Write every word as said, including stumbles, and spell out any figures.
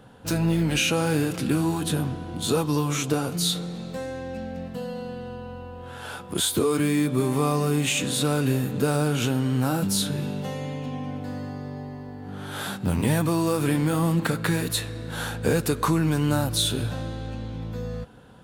Это не мешает людям заблуждаться. В истории бывало исчезали даже нации, но не было времен, как эти, это кульминация.